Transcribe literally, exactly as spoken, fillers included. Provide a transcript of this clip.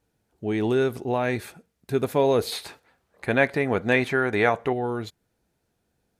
We live life to the fullest, connecting with nature, the outdoors,